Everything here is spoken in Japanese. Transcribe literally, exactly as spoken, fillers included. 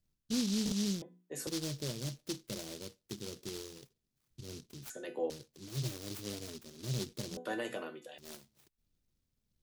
うんうんうん。で、それがこう上がってったら上がってくだけ、なんていうんですかね、こう、まだ上がりそうだなみたいな、まだ行ったらもったいないかなみたいな。